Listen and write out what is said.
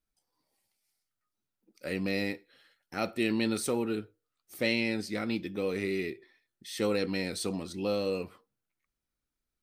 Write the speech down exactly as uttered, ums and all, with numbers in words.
Hey, man, out there in Minnesota, fans, y'all need to go ahead and show that man so much love.